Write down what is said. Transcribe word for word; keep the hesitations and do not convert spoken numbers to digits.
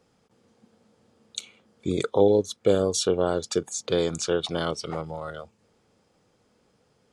The old bell survives to this day and serves now as a memorial.